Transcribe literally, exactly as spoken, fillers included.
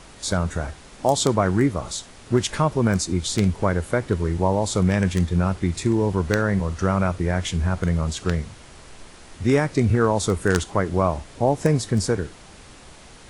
soundtrack, also by Rivas, which complements each scene quite effectively while also managing to not be too overbearing or drown out the action happening on screen. The acting here also fares quite well, all things considered.